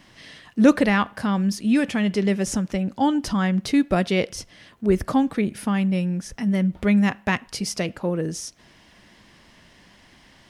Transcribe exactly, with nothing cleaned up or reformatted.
Look at outcomes. You are trying to deliver something on time, to budget, with concrete findings, and then bring that back to stakeholders.